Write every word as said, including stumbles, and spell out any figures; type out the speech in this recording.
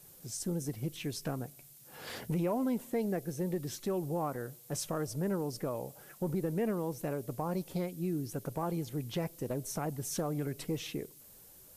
as soon as it hits your stomach. The only thing that goes into distilled water, as far as minerals go, will be the minerals that are, the body can't use, that the body has rejected outside the cellular tissue.